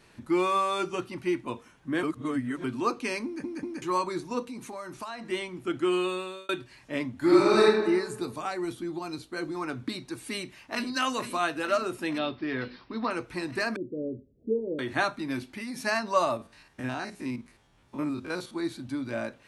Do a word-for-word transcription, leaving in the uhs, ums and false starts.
Good-looking people. Remember, you're good-looking. You're always looking for and finding the good. And good is the virus we want to spread. We want to beat, defeat, and nullify that other thing out there. We want a pandemic of joy, happiness, peace, and love. And I think one of the best ways to do that